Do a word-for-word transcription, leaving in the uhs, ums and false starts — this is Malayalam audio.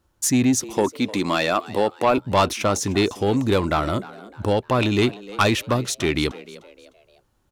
സീരീസ് ഹോക്കി ടീമായ ഭോപ്പാൽ ബാദ്ഷാസിന്റെ ഹോം ഗ്രൗണ്ടാണ് ഭോപ്പാലിലെ ഐഷ്ബാഗ് സ്റ്റേഡിയം.